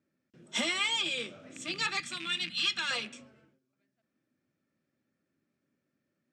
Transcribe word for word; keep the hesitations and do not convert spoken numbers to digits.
Hey! Finger weg von meinem E-Bike!